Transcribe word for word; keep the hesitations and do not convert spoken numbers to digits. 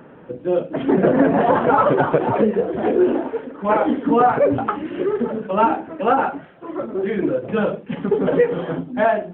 Clap, clap, clap, clap. Do the duck. And